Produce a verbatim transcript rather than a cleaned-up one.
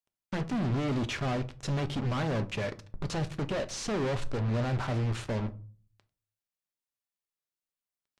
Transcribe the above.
I do really try to make it my object, but I forget so often when I'm having fun.